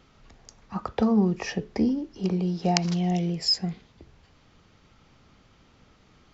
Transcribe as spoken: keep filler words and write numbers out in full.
А кто лучше, ты или я, не Алиса?